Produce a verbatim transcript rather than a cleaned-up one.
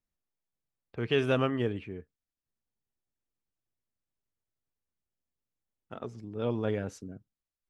Tökezlemem gerekiyor. Hazırla yolla gelsin abi.